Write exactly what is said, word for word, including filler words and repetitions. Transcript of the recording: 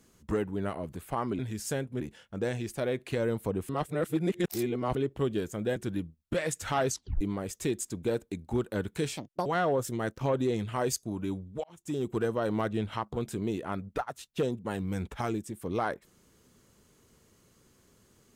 breadwinner of the family. He sent me, and then he started caring for the family projects, and then to the best high school in my state to get a good education. When I was in my third year in high school, the worst thing you could ever imagine happened to me, and that changed my mentality for life.